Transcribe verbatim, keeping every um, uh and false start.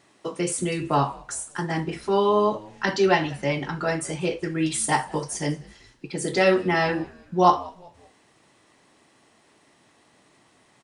this new box, and then before I do anything I'm going to hit the reset button, because I don't know what